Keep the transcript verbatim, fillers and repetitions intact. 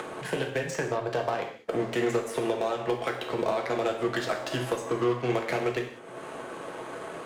Philipp Wenzel war mit dabei. Im Gegensatz zum normalen Blockpraktikum A kann man halt wirklich aktiv was bewirken. Man kann mit den